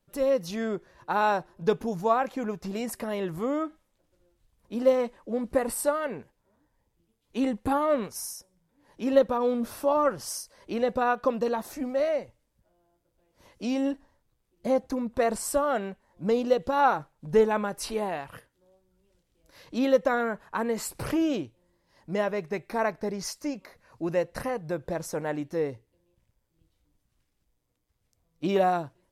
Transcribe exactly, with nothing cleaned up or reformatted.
Dieu a de pouvoir qu'il utilise quand il veut. Il est une personne. Il pense. Il n'est pas une force. Il n'est pas comme de la fumée. Il est une personne, mais il n'est pas de la matière. Il est un, un esprit, mais avec des caractéristiques ou des traits de personnalité. Il a